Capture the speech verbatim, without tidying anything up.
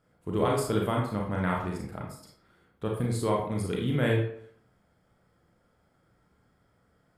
wo du alles Relevante nochmal nachlesen kannst. Dort findest du auch unsere E-Mail,